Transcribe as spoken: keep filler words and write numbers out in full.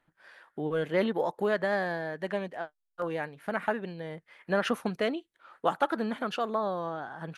والريال يبقوا اقوياء، ده ده جامد قوي يعني. فانا حابب ان ان انا اشوفهم تاني، واعتقد ان احنا ان شاء الله